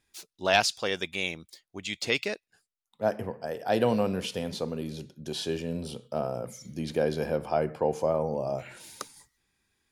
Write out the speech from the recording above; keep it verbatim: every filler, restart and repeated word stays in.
last play of the game. Would you take it? I, I don't understand some of these decisions. Uh, these guys that have high profile, uh,